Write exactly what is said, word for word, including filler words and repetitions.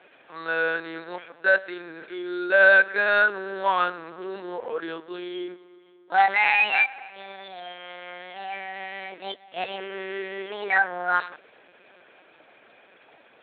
الرحمن محدث إلا كانوا عنه معرضين وما يأتيهم من ذكر من الرحمن